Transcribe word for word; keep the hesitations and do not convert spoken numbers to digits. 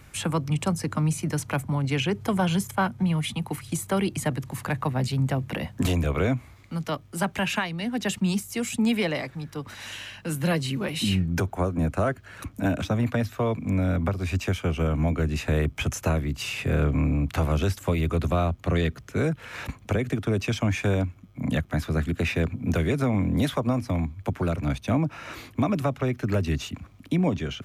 przewodniczący Komisji do Spraw Młodzieży Towarzystwa Miłośników Historii i Zabytków Krakowa. Dzień dobry. Dzień dobry. No to zapraszajmy, chociaż miejsc już niewiele, jak mi tu zdradziłeś. Dokładnie tak. Szanowni Państwo, bardzo się cieszę, że mogę dzisiaj przedstawić towarzystwo i jego dwa projekty. Projekty, które cieszą się, jak Państwo za chwilkę się dowiedzą, niesłabnącą popularnością. Mamy dwa projekty dla dzieci i młodzieży.